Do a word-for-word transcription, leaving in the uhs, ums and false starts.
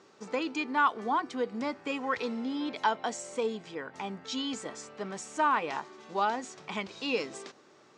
They did not want to admit they were in need of a Savior, and Jesus, the Messiah, was and is